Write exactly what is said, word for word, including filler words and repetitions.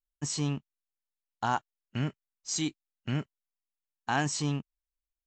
安心、あんしん、安心。